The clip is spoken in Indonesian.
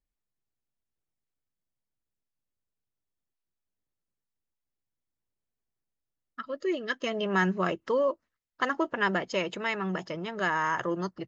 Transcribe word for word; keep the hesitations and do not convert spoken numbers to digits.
Aku tuh inget yang di manhwa itu, kan aku pernah baca ya, cuma emang bacanya nggak runut gitu